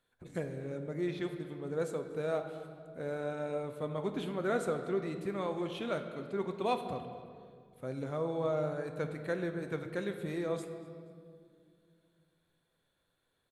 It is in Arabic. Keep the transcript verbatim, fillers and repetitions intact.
لما جه يشوفني في المدرسه وبتاع. آه، فما كنتش في المدرسه، قلت له دقيقتين وابص لك، قلت له كنت بفطر. فاللي هو انت بتتكلم انت بتتكلم في ايه اصلا؟